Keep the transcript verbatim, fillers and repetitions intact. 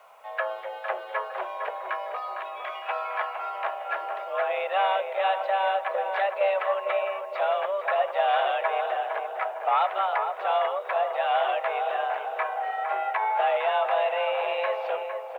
वैराग्याच्या कुंज घेऊनी चौक जाडिला बाबा चौक जाडिला दयावरे सुख